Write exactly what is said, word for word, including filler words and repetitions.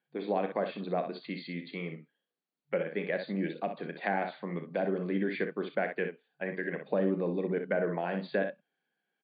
There's a lot of questions about this T C U team, but I think S M U is up to the task from a veteran leadership perspective. I think they're going to play with a little bit better mindset